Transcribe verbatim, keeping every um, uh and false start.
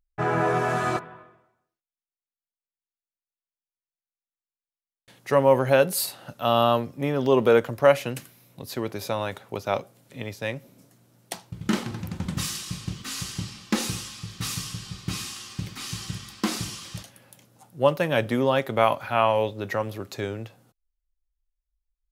Drum overheads um, need a little bit of compression. Let's see what they sound like without anything. One thing I do like about how the drums were tuned